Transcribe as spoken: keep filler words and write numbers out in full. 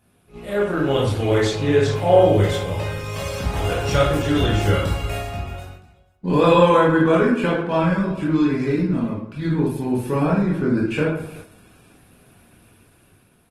Everyone's voice is always welcome. The Chuck and Julie Show. Well, hello everybody. Chuck Bile, Julie Hayden on a beautiful Friday for the Chuck